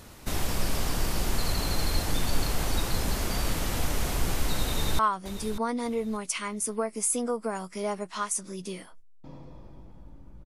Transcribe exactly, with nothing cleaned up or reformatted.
And do one hundred more times the work a single girl could ever possibly do.